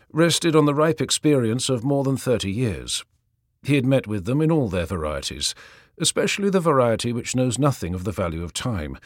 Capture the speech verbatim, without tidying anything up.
rested on the ripe experience of more than thirty years. He had met with them in all their varieties, especially the variety which knows nothing of the value of time,